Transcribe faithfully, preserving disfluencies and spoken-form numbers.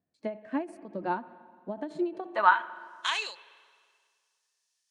して返すことが私にとっては愛を